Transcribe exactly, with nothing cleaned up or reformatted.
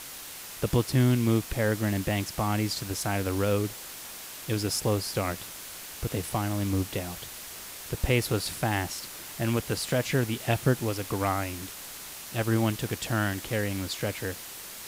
The platoon moved Peregrine and Banks' bodies to the side of the road. It was a slow start, but they finally moved out. The pace was fast, and with the stretcher, the effort was a grind. Everyone took a turn carrying the stretcher.